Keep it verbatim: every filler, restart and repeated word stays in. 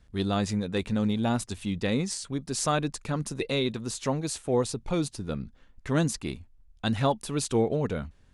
Realizing that they can only last a few days, we've decided to come to the aid of the strongest force opposed to them, Kerensky, and help to restore order.